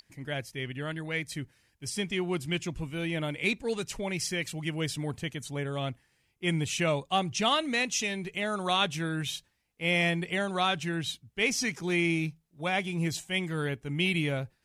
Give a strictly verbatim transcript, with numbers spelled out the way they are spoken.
Congrats, David. You're on your way to the Cynthia Woods Mitchell Pavilion on April the twenty-sixth. We'll give away some more tickets later on in the show. Um, John mentioned Aaron Rodgers, and Aaron Rodgers basically wagging his finger at the media